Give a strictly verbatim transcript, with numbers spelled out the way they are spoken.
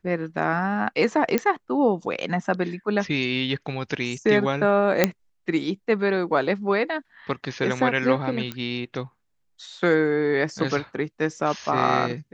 ¿verdad? Esa, esa estuvo buena, esa película, Sí, y es como triste igual, ¿cierto? Es triste, pero igual es buena. porque se le Esa mueren creo los que la... amiguitos. Sí, es Eso, súper triste esa parte. sí.